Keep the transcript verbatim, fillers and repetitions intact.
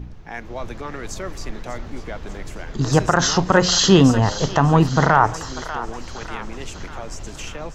Я прошу прощения, это мой брат.